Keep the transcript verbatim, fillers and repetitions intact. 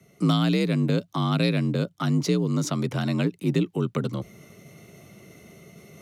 നാല് രണ്ട് ആറ് രണ്ട് അഞ്ച് ഒന്ന് സംവിധാനങ്ങൾ ഇതിൽ ഉൾപ്പെടുന്നു.